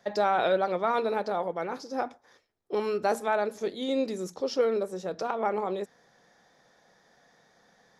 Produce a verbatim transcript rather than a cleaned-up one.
da äh, lange war und dann halt da auch übernachtet habe. Und das war dann für ihn dieses Kuscheln, dass ich halt da war, noch am nächsten